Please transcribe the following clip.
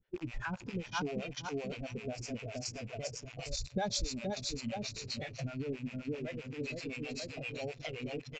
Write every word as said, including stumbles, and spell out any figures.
We have to make sure we have the best of the best of the best, especially, especially, especially, and I really, I really like it, really like it, really like it,